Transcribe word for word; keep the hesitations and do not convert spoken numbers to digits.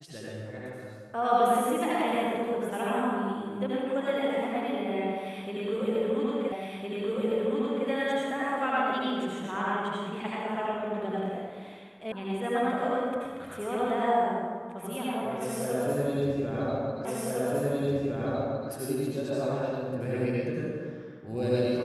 لأن آه، بس في بقى حاجات برضه بصراحة من ضمن كل الأفلام ال الجو الهنود وكده الجو الهنود وكده أنا شُفتها طبعًا بالإنجلش مش بالعربي عشان دي حاجة فعلًا برضه جامدة. آآ يعني زي ما أنت قُلت الاختيار ده فظيع بس خالص. الفيلم اللي أنتِ بقى بس الفيلم اللي أنتِ بقى القصة دي بصراحة لفتت انتباهي جدًا و